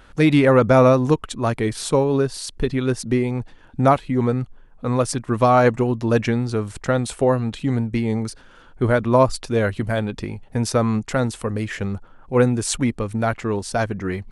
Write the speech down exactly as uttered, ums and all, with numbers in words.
Lady Arabella looked like a soulless, pitiless being, not human, unless it revived old legends of transformed human beings who had lost their humanity in some transformation or in the sweep of natural savagery.